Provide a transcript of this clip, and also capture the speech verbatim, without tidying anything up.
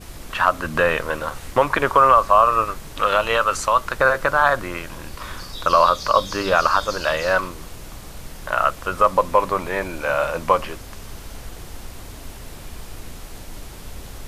مش حد اتضايق منها. ممكن يكون الاسعار غالية، بس هو انت كده كده عادي. انت لو هتقضي على حسب الايام هتظبط برضو الايه ال- البادجت.